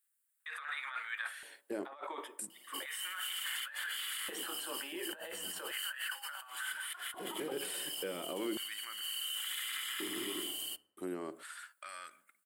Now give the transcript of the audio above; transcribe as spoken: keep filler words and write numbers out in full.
Jetzt aber irgendwann müde. Ja. Aber gut. Vom Essen, es tut so weh, über Essen zu reden, weil ich Hunger habe. Ja, aber kann ja, äh,